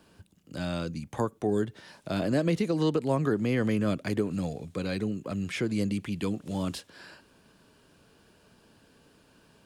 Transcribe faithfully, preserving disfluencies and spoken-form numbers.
uh, the park board, uh, and that may take a little bit longer. It may or may not. I don't know, but I don't. I'm sure the N D P don't want